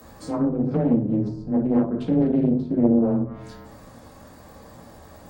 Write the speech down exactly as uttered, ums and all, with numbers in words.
Simon Frank has had the opportunity to uh,